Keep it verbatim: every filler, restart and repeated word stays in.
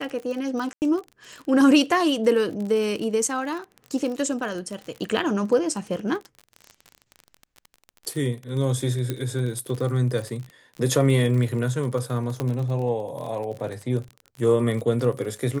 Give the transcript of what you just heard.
que tienes máximo, una horita y de, lo, de, y de esa hora quince minutos son para ducharte. Y claro, no puedes hacer nada. Sí, no, sí, sí, es, es totalmente así. De hecho, a mí en mi gimnasio me pasa más o menos algo, algo parecido. Yo me encuentro, pero es que es